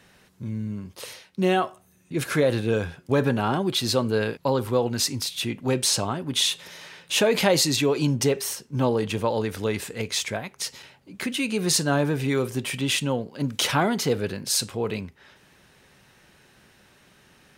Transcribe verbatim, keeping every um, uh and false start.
Mm. Now, you've created a webinar which is on the Olive Wellness Institute website, which showcases your in-depth knowledge of olive leaf extract. Could you give us an overview of the traditional and current evidence supporting